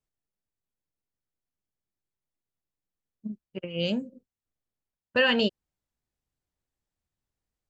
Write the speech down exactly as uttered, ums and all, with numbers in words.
Ok. Pero vení,